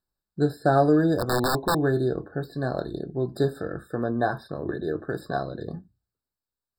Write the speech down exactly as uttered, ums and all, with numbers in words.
The salary of a local radio personality will differ from a national radio personality.